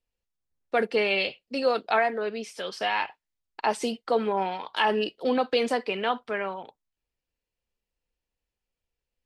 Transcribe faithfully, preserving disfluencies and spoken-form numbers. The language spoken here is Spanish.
Porque, digo, ahora lo he visto, o sea, así como al uno piensa que no, pero